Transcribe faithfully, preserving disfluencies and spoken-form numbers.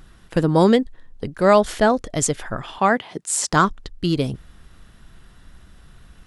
For the moment, the girl felt as if her heart had stopped beating.